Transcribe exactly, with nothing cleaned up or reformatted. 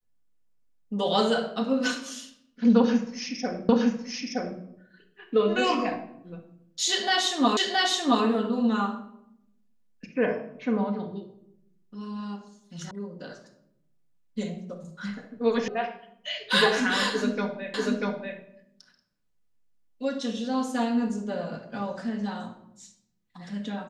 骡子啊，不不，骡子是什么？骡子是什么？骡子是两个字，是那是某是那是某种鹿吗？是是某种鹿。啊，等一下，鹿的品种。我是在比较含糊的种类。的种类。我只知道三个字的，让我看一下啊，哦，它这儿。